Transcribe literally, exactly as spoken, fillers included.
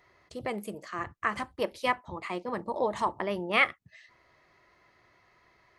ที่เป็นสินค้า อ่า ถ้าเปรียบเทียบของไทยก็เหมือนพวก OTPO อะไรอย่างเงี้ย